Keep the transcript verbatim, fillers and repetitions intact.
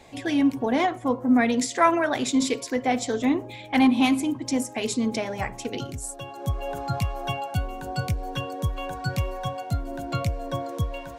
Particularly important for promoting strong relationships with their children and enhancing participation in daily activities.